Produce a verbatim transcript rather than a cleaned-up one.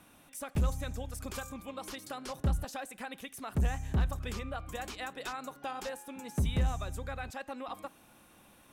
Sag, klaust dir ein totes Konzept und wunderst dich dann noch, dass der Scheiße keine Klicks macht, hä? Einfach behindert, wär die R B A noch da, wärst du nicht hier, weil sogar dein Scheitern nur auf der